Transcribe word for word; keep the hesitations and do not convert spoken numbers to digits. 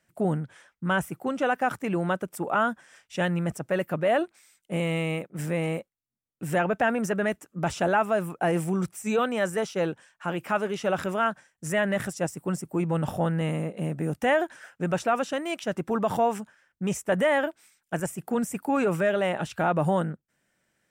סיכון. מה הסיכון שלקחתי לעומת התשואה שאני מצפה לקבל, ו... והרבה פעמים זה באמת בשלב האבולוציוני הזה של הריקאברי של החברה, זה הנכס שהסיכון סיכוי בו נכון ביותר, ובשלב השני, כשהטיפול בחוב מסתדר, אז הסיכון סיכוי עובר להשקעה בהון.